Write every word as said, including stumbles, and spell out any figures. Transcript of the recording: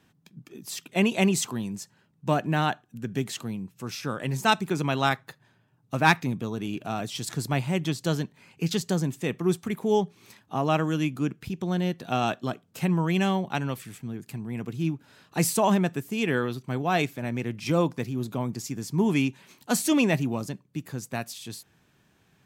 any any screens, but not the big screen for sure. And it's not because of my lack of acting ability. Uh, it's just because my head just doesn't, it just doesn't fit. But it was pretty cool. A lot of really good people in it. Uh, like Ken Marino. I don't know if you're familiar with Ken Marino, but he, I saw him at the theater. I was with my wife, and I made a joke that he was going to see this movie, assuming that he wasn't, because that's just